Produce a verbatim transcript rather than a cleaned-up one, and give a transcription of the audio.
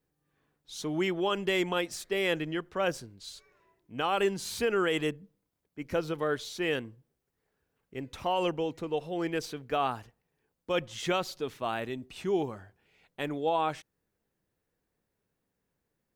so we one day might stand in your presence, not incinerated because of our sin, intolerable to the holiness of God, but justified and pure and washed